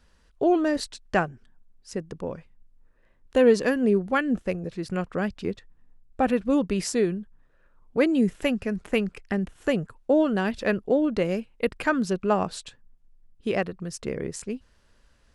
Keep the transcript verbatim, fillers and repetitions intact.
"Almost done," said the boy. "There is only one thing that is not right yet, but it will be soon. When you think and think and think all night and all day, it comes at last," he added mysteriously.